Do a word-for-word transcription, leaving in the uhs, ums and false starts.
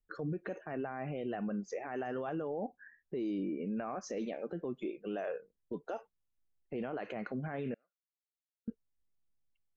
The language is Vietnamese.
không biết cách highlight hay là mình sẽ highlight quá lố thì nó sẽ dẫn tới câu chuyện là vượt cấp thì nó lại càng không hay nữa.